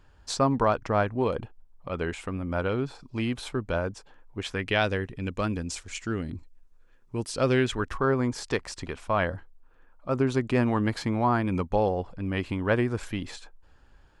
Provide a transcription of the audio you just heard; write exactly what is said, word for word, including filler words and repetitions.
Some brought dried wood, others from the meadows, leaves for beds, which they gathered in abundance for strewing, whilst others were twirling sticks to get fire. Others again were mixing wine in the bowl and making ready the feast.